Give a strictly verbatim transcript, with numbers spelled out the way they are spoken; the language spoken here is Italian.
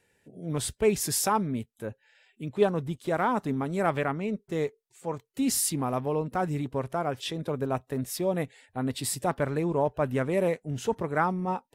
uno Space Summit in cui hanno dichiarato in maniera veramente fortissima la volontà di riportare al centro dell'attenzione la necessità per l'Europa di avere un suo programma